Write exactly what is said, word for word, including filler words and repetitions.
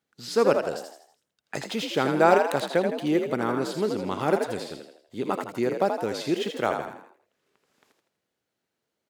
زبردست! اسہ چھ شاندار کسٹم کیک بناونس منٛز مہارت حٲصل یم اکھ دیر پا تاثیر چھ تراوان۔